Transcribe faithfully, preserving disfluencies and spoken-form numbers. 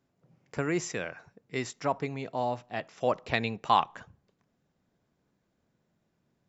Theresia is dropping me off at Fort Canning Park.